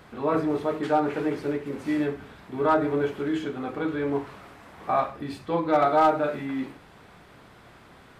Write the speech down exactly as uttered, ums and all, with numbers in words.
Dolazimo svaki dan na trening sa nekim ciljem, da uradimo nešto više, da napredujemo, a iz toga rada i